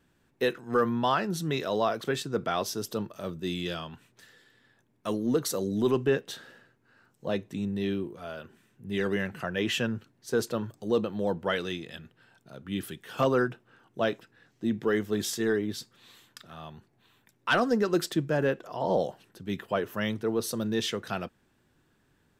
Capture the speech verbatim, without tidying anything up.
It reminds me a lot, especially the bow system, of the, um, it looks a little bit like the new uh, Near Reincarnation system, a little bit more brightly and uh, beautifully colored, like the Bravely series. Um, I don't think it looks too bad at all, to be quite frank. There was some initial kind of